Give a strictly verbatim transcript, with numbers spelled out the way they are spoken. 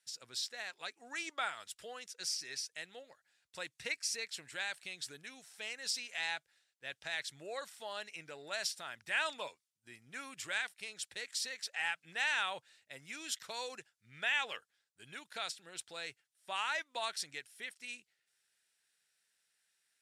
of a stat like rebounds, points, assists, and more. Play Pick Six from DraftKings, the new fantasy app that packs more fun into less time. Download the new DraftKings Pick Six app now and use code Maller. The new customers play five bucks and get fifty